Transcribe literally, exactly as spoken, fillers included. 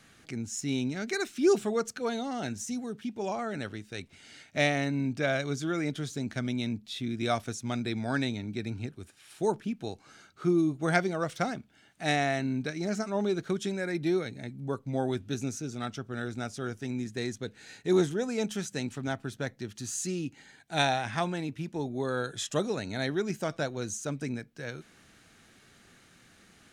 and seeing, you know, get a feel for what's going on, see where people are and everything. And uh, it was really interesting coming into the office Monday morning and getting hit with four people who were having a rough time. And, uh, you know, it's not normally the coaching that I do. I, I work more with businesses and entrepreneurs and that sort of thing these days. But it was really interesting from that perspective to see uh, how many people were struggling. And I really thought that was something that... Uh,